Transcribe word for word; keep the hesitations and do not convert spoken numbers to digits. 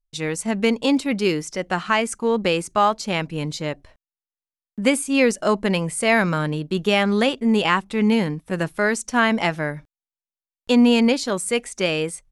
measures have been introduced at the high school baseball championship. This year's opening ceremony began late in the afternoon for the first time ever. In the initial six days,